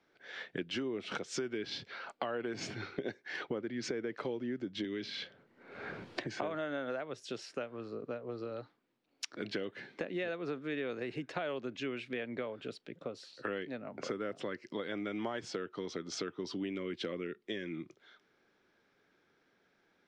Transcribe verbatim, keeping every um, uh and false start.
a Jewish Hasidic artist. What did you say they called you? The Jewish? Oh no, no, no. That was just that was a, that was a a joke. That, yeah, that was a video that he titled "The Jewish Van Gogh" just because. Right. You know. But, so that's like, and then my circles are the circles we know each other in.